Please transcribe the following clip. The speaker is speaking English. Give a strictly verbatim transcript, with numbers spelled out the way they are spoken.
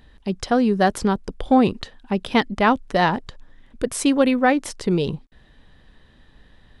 I tell you that's not the point. I can't doubt that. But see what he writes to me.